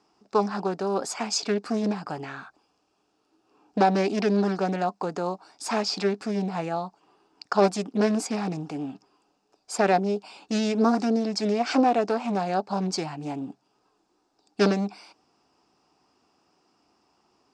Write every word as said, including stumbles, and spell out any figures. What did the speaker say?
뻥하고도 사실을 부인하거나 남의 잃은 물건을 얻고도 사실을 부인하여 거짓 맹세하는 등 사람이 이 모든 일 중에 하나라도 행하여 범죄하면 이는